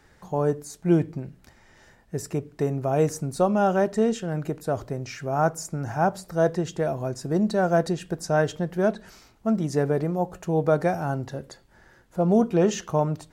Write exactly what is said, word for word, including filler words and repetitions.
Kreuzblüten. Es gibt den weißen Sommerrettich und dann gibt es auch den schwarzen Herbstrettich, der auch als Winterrettich bezeichnet wird, und dieser wird im Oktober geerntet. Vermutlich kommt